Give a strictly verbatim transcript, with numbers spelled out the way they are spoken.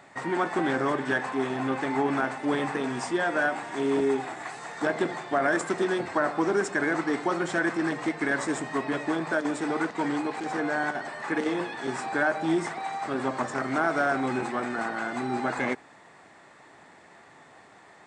No marco un error ya que no tengo una cuenta iniciada, eh, ya que para esto tienen, para poder descargar de cuatro share tienen que crearse su propia cuenta. Yo se lo recomiendo que se la creen, es gratis, no les va a pasar nada, no les van a, no les va a caer